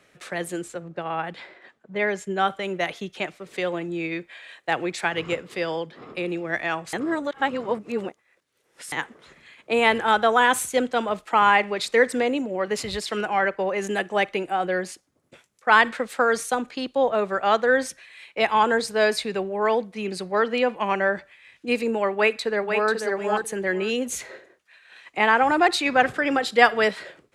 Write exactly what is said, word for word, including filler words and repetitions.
presence of God. There is nothing that he can't fulfill in you that we try to get filled anywhere else. And look like it will, you went. And uh, the last symptom of pride, which there's many more, this is just from the article, is neglecting others. Pride prefers some people over others. It honors those who the world deems worthy of honor, giving more weight to their weight words, to their, their wants, and their needs. And I don't know about you, but I've pretty much dealt with